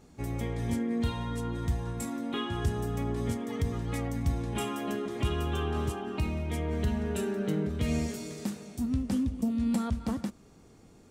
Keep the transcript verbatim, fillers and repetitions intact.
Munting pumapat